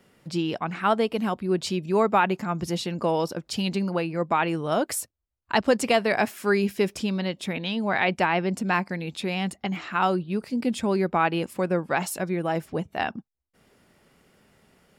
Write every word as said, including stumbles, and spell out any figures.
on how they can help you achieve your body composition goals of changing the way your body looks, I put together a free fifteen minute training where I dive into macronutrients and how you can control your body for the rest of your life with them.